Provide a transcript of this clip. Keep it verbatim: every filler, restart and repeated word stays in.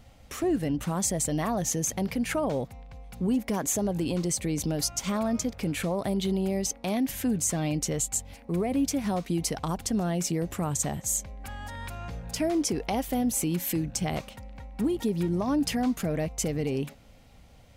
proven process analysis and control. We've got some of the industry's most talented control engineers and food scientists ready to help you to optimize your process. Turn to F M C Food Tech. We give you long-term productivity.